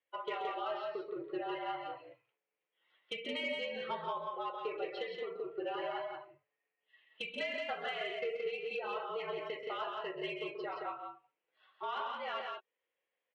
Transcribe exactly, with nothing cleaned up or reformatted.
क्या आवाज को ठुकराया है, कितने दिन हम आपके वचन को ठुकराया है, कितने समय ऐसे थे कि आपने हमसे बात करने को चाहा, आपने